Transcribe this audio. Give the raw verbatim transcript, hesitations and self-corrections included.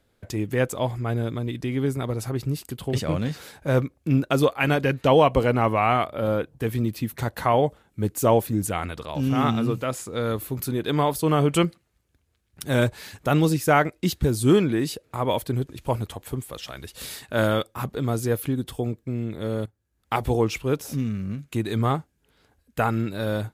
Wäre jetzt auch meine, meine Idee gewesen, aber das habe ich nicht getrunken. Ich auch nicht. Ähm, also einer der Dauerbrenner war äh, definitiv Kakao mit sau viel Sahne drauf. Mm. Ja? Also das äh, funktioniert immer auf so einer Hütte. Äh, dann muss ich sagen, ich persönlich habe auf den Hütten, ich brauche eine Top fünf wahrscheinlich, äh, habe immer sehr viel getrunken, äh, Aperol Spritz, mm. geht immer. Dann äh,